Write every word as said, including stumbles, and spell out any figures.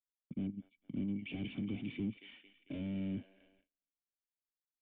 م- م- مش عارف هنروح لفين. آه